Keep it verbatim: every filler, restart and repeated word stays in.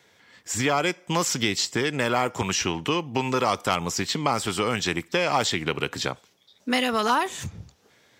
Ziyaret nasıl geçti, neler konuşuldu? Bunları aktarması için ben sözü öncelikle Ayşegül'e bırakacağım. Merhabalar.